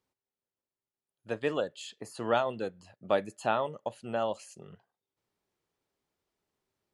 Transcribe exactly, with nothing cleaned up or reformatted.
The village is surrounded by the Town of Nelson.